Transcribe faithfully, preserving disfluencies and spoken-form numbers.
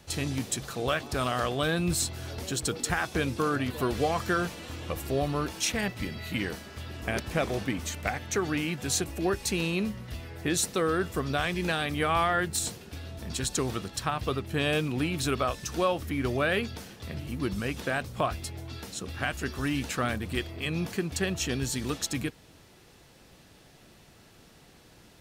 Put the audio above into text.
Continued to collect on our lens. Just a tap-in birdie for Walker, a former champion here at Pebble Beach. Back to Reed, this at fourteen. His third from ninety-nine yards. And just over the top of the pin, leaves it about twelve feet away, and he would make that putt. So Patrick Reed trying to get in contention as he looks to get